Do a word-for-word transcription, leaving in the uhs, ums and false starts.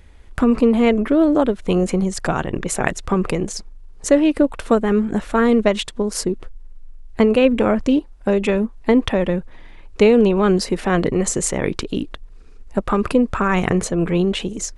Pumpkinhead grew a lot of things in his garden besides pumpkins, so he cooked for them a fine vegetable soup, and gave Dorothy, Ojo, and Toto, the only ones who found it necessary to eat, a pumpkin pie and some green cheese.